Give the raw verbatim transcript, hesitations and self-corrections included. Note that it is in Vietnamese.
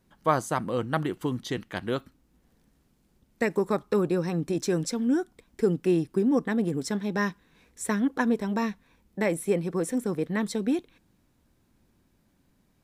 và giảm ở năm địa phương trên cả nước. Tại cuộc họp tổ điều hành thị trường trong nước thường kỳ quý một năm hai nghìn không trăm hai mươi ba, sáng ba mươi tháng ba, đại diện Hiệp hội Xăng dầu Việt Nam cho biết